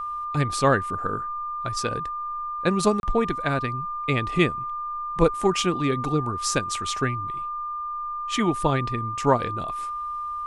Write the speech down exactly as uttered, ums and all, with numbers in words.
"I'm sorry for her," I said, and was on the point of adding, "and him," but fortunately a glimmer of sense restrained me. "She will find him dry enough."